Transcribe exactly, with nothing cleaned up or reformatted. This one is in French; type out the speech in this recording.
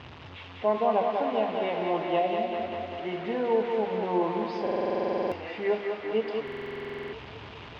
Pendant la Première Guerre mondiale, les deux hauts fourneaux russes furent détruits.